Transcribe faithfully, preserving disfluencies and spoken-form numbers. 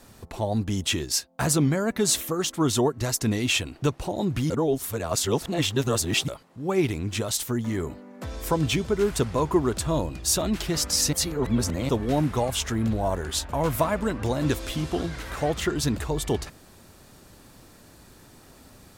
Palm Beaches. As America's first resort destination, the Palm Beach waiting just for you. From Jupiter to Boca Raton, sun-kissed city of Misnay, the warm Gulf Stream waters, our vibrant blend of people, cultures, and coastal